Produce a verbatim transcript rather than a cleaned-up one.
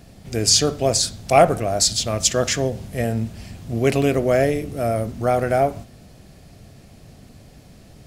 the surplus fiberglass, it's not structural, and whittle it away, uh, route it out.